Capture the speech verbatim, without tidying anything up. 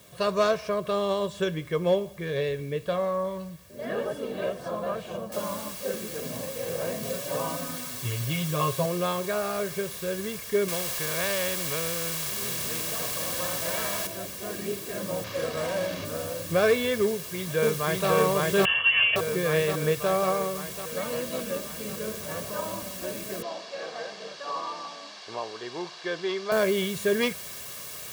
Ça va chantant, celui que mon cœur aime tant. Le Seigneur s'en va chantant, celui que mon cœur aime tant. Il dit dans son langage, celui que mon cœur aime. Il dit dans son langage, celui que mon cœur aime. Mariez-vous, fille de vingt ans, celui que aime tant. Comment voulez-vous que m'y marie, celui